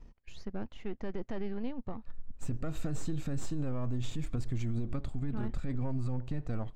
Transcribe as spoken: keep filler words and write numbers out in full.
Je sais pas, tu as des, t'as des données ou pas? C'est pas facile facile d'avoir des chiffres parce que je vous ai pas trouvé ouais. de très grandes enquêtes alors